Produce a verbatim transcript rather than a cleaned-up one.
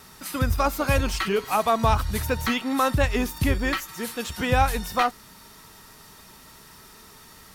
Du ins Wasser rein und stirb, aber macht nix. Der Ziegenmann, der ist gewiss, wirft den Speer ins Wasser.